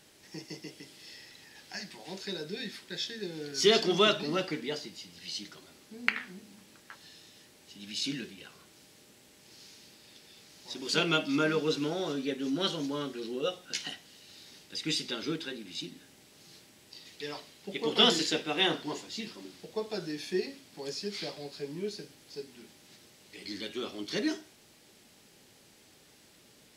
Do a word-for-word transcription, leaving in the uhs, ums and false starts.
Ah, et pour rentrer là-dedans, il faut lâcher le... C'est là qu'on voit, qu'on voit que le billard, c'est difficile quand même. Mmh, mmh. C'est difficile le billard. C'est pour ça, ma malheureusement, il y a de moins en moins de joueurs, parce que c'est un jeu très difficile. Et, alors, et pourtant, ça paraît un point facile quand même. Pourquoi pas d'effet pour essayer de faire rentrer mieux cette, cette deux? Et la deux, elle rentre très bien.